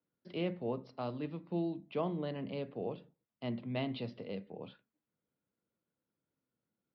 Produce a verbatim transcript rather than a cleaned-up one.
Airports are Liverpool John Lennon Airport and Manchester Airport.